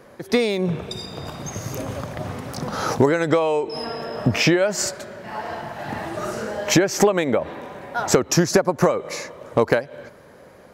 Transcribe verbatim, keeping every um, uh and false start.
fifteen. We're gonna go just, just flamingo. So two-step approach, okay?